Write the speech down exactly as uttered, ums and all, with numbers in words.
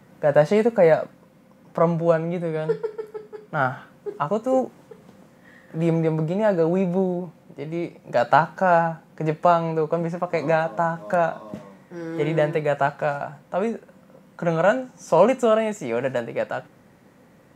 Kak Tasya itu kayak perempuan gitu kan. Nah, aku tuh diem-diem begini agak wibu. Jadi gataka ke Jepang tuh kan bisa pakai gataka. Hmm. Jadi Dante gataka. Tapi kedengeran solid suaranya sih. Udah Dante gataka.